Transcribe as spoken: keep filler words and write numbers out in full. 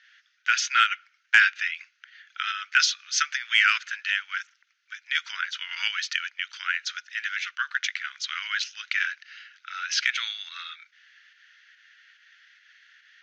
that's not a bad thing. Um, that's something we often do with, with new clients, what we always do with new clients with individual brokerage accounts. We always look at uh, schedule um,